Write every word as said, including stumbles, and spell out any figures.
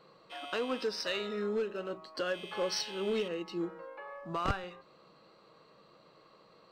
I will just say you will gonna die because we hate you. Bye.